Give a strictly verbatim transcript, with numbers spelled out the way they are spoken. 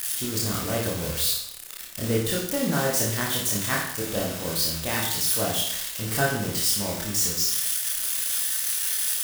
He was not like a horse. And they took their knives and hatchets and hacked the dead horse and gashed his flesh and cut him into small pieces.